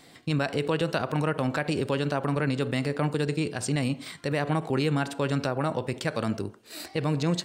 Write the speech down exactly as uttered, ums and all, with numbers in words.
किंबा एपर्यंत आपंकर टंकाटी एपर्यंत आपंकर निज बैंक अकाउंट को जदि आसी ना तेज आप कोड़े मार्च पर्यंत आप अपेक्षा करूँ। एवं जो